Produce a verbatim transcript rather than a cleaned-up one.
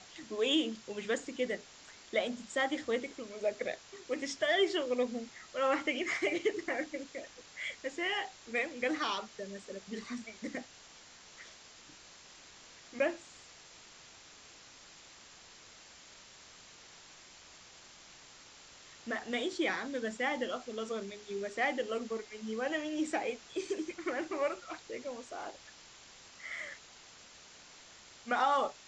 وايه ومش بس كده، لا انت تساعدي اخواتك في المذاكره وتشتغلي شغلهم، ولو محتاجين حاجه تعمليها. بس هي فاهم جالها عبده مثلا بالحفيده. بس. ما ماشي يا عم، بساعد الاخ الاصغر مني وبساعد الاكبر مني، وانا مين يساعدني؟ ما انا برضه محتاجه مساعده. ما اه